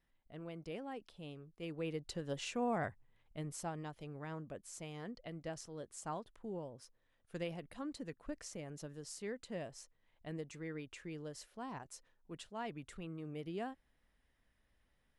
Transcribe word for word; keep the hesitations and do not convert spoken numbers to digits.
And when daylight came, they waded to the shore, and saw nothing round but sand and desolate salt pools, for they had come to the quicksands of the Syrtis, and the dreary treeless flats which lie between Numidia